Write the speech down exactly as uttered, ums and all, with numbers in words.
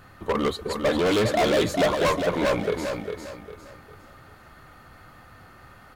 por los españoles a la isla Juan Fernández.